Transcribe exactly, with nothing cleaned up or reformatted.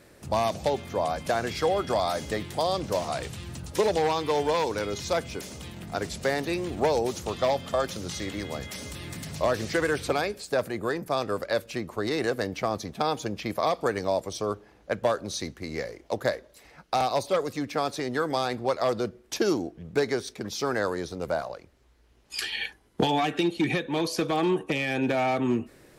Bob Hope Drive, Dinah Shore Drive, Date Pond Drive, Little Morongo Road, and a section on expanding roads for golf carts in the C D lane. Our contributors tonight, Stephanie Green, founder of F G Creative, and Chauncey Thompson, Chief Operating Officer at Barton C P A. Okay, uh, I'll start with you, Chauncey. In your mind, what are the two biggest concern areas in the Valley? Well, I think you hit most of them, and um,